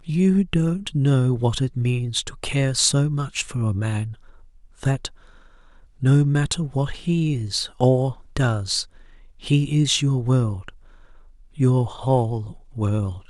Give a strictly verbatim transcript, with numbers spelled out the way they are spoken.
You don't know what it means to care so much for a man that, no matter what he is or does, he is your world, your whole world.